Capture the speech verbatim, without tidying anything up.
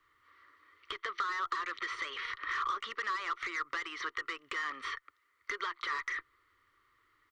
Get the vial out of the safe. I'll keep an eye out for your buddies with the big guns. Good luck, Jack.